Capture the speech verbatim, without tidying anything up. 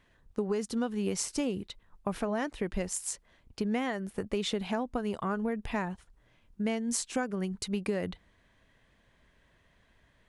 The wisdom of the estate, or philanthropists, demands that they should help on the onward path, men struggling to be good.